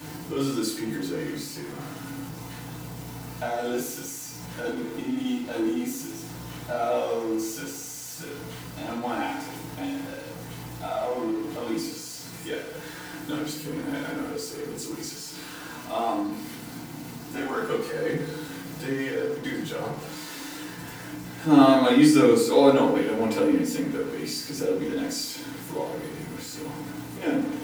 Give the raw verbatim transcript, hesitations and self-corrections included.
Those are the speakers I used to. Alice's, Alice's, Alice's, and one active, and uh, Alice's, yeah. No, I'm just kidding, I, I know how to say it, it's Alice's. Um, they work okay, they uh, do the job. Um, I use those, oh no, wait, I won't tell you anything about bass, because that'll be the next vlog I do, so, yeah.